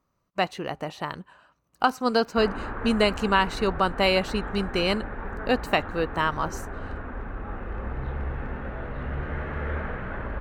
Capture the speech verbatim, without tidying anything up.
Becsületesen. Azt mondod, hogy mindenki más jobban teljesít, mint én. Öt fekvő támasz.